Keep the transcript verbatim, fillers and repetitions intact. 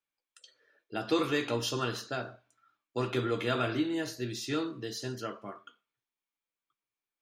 La torre causó malestar, porque bloqueaba líneas de visión de Central Park.